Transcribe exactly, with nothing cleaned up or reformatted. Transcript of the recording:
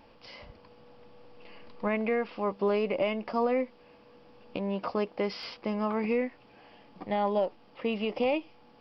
render for blade end color, and you click this thing over here. Now look, preview K.